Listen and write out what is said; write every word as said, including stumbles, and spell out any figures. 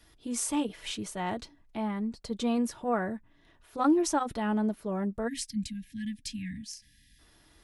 "He's safe," she said, and, to Jane's horror, flung herself down on the floor and burst into a flood of tears.